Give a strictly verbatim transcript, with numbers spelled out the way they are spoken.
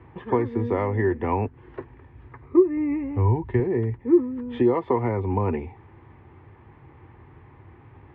Most places out here don't. Okay. She also has money.